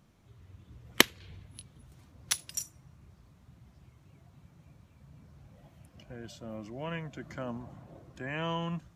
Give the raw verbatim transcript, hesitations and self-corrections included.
Okay, so I was wanting to come down